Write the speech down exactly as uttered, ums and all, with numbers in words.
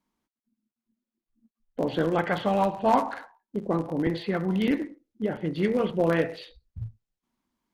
Poseu la cassola al foc i quan comenci a bullir hi afegiu els bolets.